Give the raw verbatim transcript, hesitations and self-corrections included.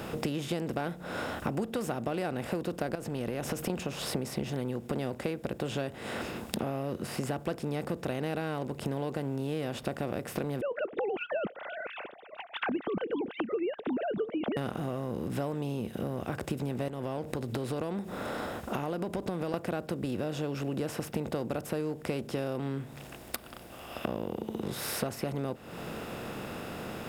týždeň, dva a buď to zabalia a nechajú to tak a zmieria sa s tým, čo si myslím, že není úplne OK, pretože uh, si zaplatiť nejakého trénera alebo kinológa nie je až taká extrémne veľmi aktívne venoval pod dozorom, alebo potom veľakrát to býva, že už ľudia sa s týmto obracajú, keď um, sa siahneme